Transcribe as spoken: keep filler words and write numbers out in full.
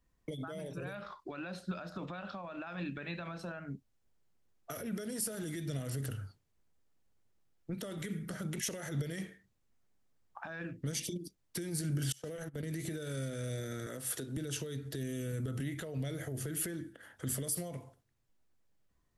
اعمل فراخ ولا اسلق اسلق فرخه ولا اعمل البانيه ده مثلا؟ البانيه سهل جدا على فكرة. انت هتجيب هتجيب شرايح البانيه. حلو. ماشي. تنزل بالشرايح البانيه دي كده في تتبيلة شوية آه، بابريكا وملح وفلفل، فلفل اسمر.